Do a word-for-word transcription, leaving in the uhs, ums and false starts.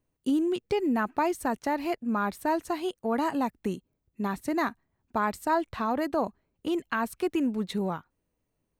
ᱤᱧ ᱢᱤᱫᱴᱟᱝ ᱱᱟᱯᱟᱭ ᱥᱟᱪᱟᱨᱦᱮᱫ ᱢᱟᱨᱥᱟᱞ ᱥᱟᱹᱦᱤᱡ ᱚᱲᱟᱜ ᱞᱟᱹᱠᱛᱤ; ᱱᱟᱥᱮᱱᱟᱜ ᱯᱟᱨᱥᱟᱞ ᱴᱷᱟᱶ ᱨᱮᱫᱚ ᱤᱧ ᱟᱥᱠᱮᱛᱤᱧ ᱵᱩᱡᱷᱟᱹᱣᱟ ᱾